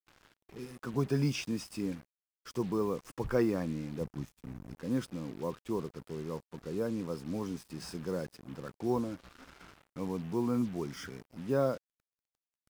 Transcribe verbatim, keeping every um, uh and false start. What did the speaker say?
какой-то личности, что было в «Покаянии», допустим. И, конечно, у актера, который играл в «Покаянии», возможности сыграть дракона вот, было больше. Я